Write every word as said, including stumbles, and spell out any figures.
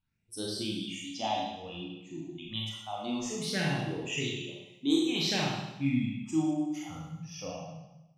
则是以徐佳莹为主，里面唱到柳树下有睡莲，莲叶上与朱成双。